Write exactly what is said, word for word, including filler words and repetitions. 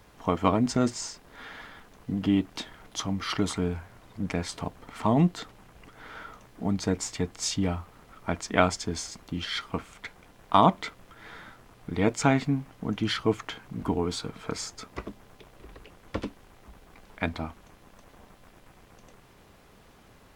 Präferences, geht zum Schlüssel Desktop Found und setzt jetzt hier als erstes die Schriftart, Leerzeichen und die Schriftgröße fest. Enter.